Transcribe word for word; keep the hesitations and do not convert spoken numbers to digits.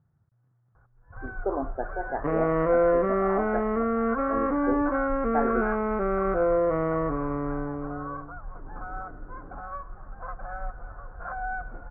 Il commença sa carrière en faisant un remplacement dans le club Salvetti.